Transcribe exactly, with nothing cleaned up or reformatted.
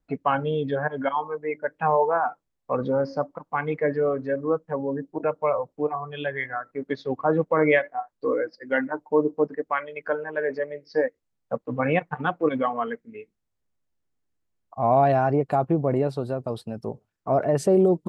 कि पानी जो है गांव में भी इकट्ठा होगा, और जो है सबका पानी का जो जरूरत है वो भी पूरा प- पूरा होने लगेगा, क्योंकि सूखा जो पड़ गया था तो ऐसे गड्ढा खोद खोद के पानी निकलने लगे जमीन से। तब तो बढ़िया था ना पूरे गांव वाले के लिए। हाँ यार, ये काफी बढ़िया सोचा था उसने तो। और ऐसे ही लोग